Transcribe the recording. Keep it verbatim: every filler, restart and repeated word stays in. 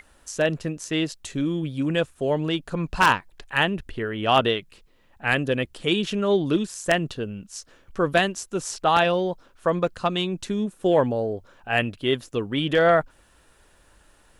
sentences too uniformly compact and periodic, and an occasional loose sentence prevents the style from becoming too formal and gives the reader